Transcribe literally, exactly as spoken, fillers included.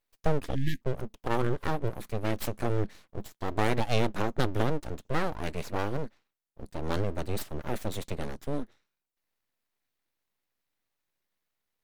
und mit und braunen Augen auf die Welt zu kommen, und da beide Ehepartner blond und blauäugig waren, und der Mann überdies von eifersüchtiger Natur,